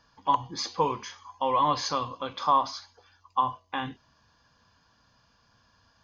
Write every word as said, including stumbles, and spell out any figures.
of sport or also a task of an